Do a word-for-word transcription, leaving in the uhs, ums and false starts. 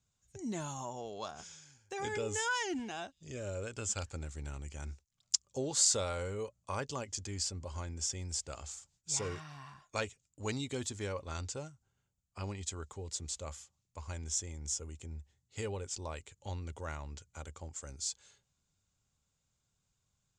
No, there it are does. none. Yeah, that does happen every now and again. Also, I'd like to do some behind-the-scenes stuff. Yeah. So, like, when you go to V O Atlanta, I want you to record some stuff behind the scenes so we can hear what it's like on the ground at a conference.